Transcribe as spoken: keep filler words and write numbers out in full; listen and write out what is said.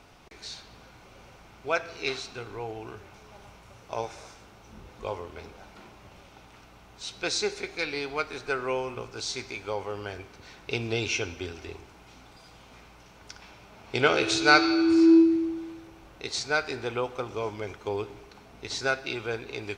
What is the role of government? Specifically, what is the role of the city government in nation building? You know, it's not, it's not in the local government code. It's not even in the